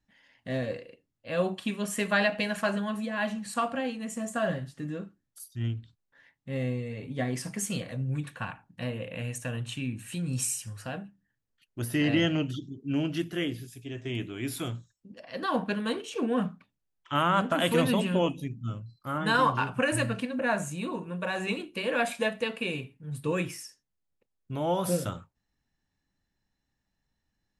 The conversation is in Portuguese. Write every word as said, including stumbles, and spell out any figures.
É, é o que você vale a pena fazer uma viagem só pra ir nesse restaurante, entendeu? Sim. É, e aí, só que assim, é muito caro. É, é restaurante finíssimo, sabe? Você iria É, no, de- num de três, se você queria ter ido, isso? é, não, pelo menos de uma. Ah, Nunca tá. É que fui não no são de uma. todos, então. Ah, Não, ah, entendi. por exemplo, aqui no Brasil, no Brasil inteiro, eu acho que deve ter o quê? Uns dois. Com. Nossa,